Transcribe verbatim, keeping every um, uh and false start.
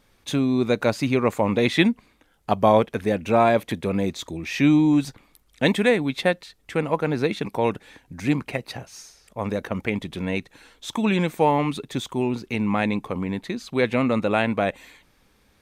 to the Kasihiro Foundation about their drive to donate school shoes. And today we chat to an organization called Dream Catchers on their campaign to donate school uniforms to schools in mining communities. We are joined on the line by